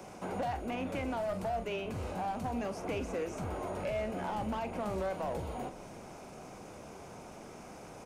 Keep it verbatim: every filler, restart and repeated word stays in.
that maintain our body uh, homeostasis in uh, micron level.